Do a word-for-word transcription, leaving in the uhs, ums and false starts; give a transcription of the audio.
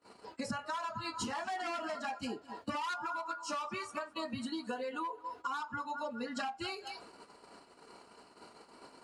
कि सरकार अपनी छह महीने और ले जाती तो आप लोगों को चौबीस घंटे बिजली घरेलू आप लोगों को मिल जाती।